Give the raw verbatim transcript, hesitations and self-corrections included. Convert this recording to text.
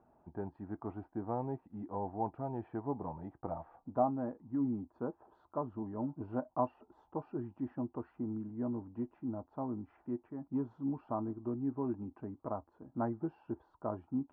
intencji wykorzystywanych i o włączanie się w obronę ich praw. Dane UNICEF wskazują, że aż sto sześćdziesiąt osiem milionów dzieci na całym świecie jest zmuszanych do niewolniczej pracy. Najwyższy wskaźnik